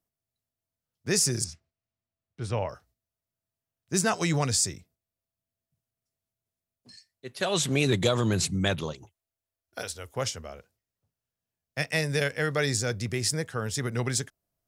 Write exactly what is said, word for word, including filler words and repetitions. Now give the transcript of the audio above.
This is bizarre. This is not what you want to see. It tells me the government's meddling. There's no question about it. And, and everybody's uh, debasing the currency, but nobody's